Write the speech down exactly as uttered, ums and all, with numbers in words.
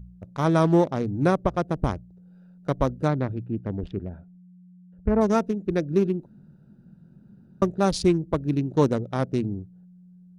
Akala mo ay napakatapat kapag ka nakikita mo sila. Pero ang ating pinaglilingkod, ang klaseng paglilingkod ang ating